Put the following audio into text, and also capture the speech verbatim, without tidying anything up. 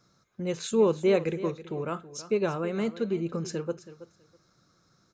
Nel suo "De agricultura" spiegava i metodi di conservazione.